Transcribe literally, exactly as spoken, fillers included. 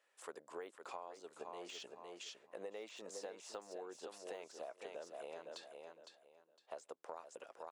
for the great cause of the nation. And the nation sends some words of thanks after them, and has the profit of it.